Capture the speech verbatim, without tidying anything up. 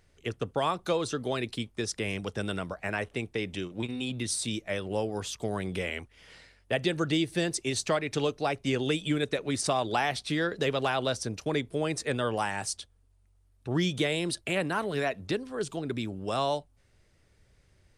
If the Broncos are going to keep this game within the number, and I think they do, we need to see a lower scoring game. That Denver defense is starting to look like the elite unit that we saw last year. They've allowed less than twenty points in their last three games. And not only that, Denver is going to be well